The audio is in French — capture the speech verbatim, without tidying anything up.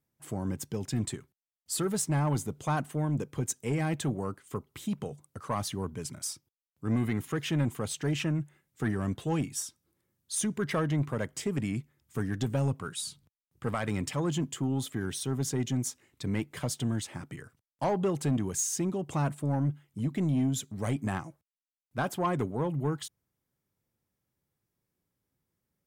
platform it's built into. ServiceNow is the platform that puts A I to work for people across your business, removing friction and frustration for your employees, supercharging productivity for your developers, providing intelligent tools for your service agents to make customers happier, all built into a single platform you can use right now. That's why the world works